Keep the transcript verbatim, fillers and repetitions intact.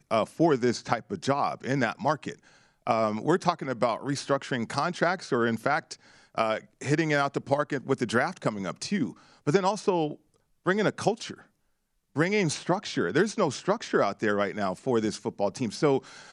uh, for this type of job in that market. Um, we're talking about restructuring contracts or, in fact, uh, hitting it out the park with the draft coming up, too. But then also bringing a culture, bringing structure. There's no structure out there right now for this football team. So